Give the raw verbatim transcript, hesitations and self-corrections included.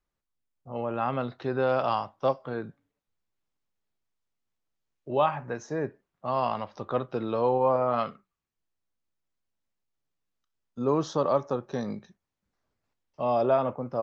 هو اللي عمل كده اعتقد واحدة ست. اه انا افتكرت اللي هو لوثر ارثر كينج. اه لا انا كنت